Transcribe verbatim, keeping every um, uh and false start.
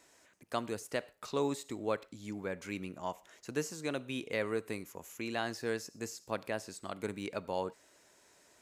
come to a step close to what you were dreaming of. So this is going to be everything for freelancers. This podcast is not going to be about